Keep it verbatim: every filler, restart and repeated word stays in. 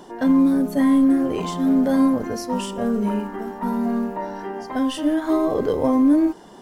妈妈在哪里上班？我在宿舍里发慌。小时候的我们